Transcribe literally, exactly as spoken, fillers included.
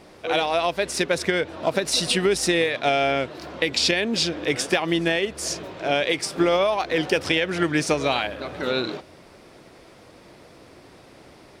Alors en fait c'est parce que en fait si tu veux c'est euh, Exchange, Exterminate, euh, Explore et le quatrième je l'oublie sans arrêt. Donc, euh...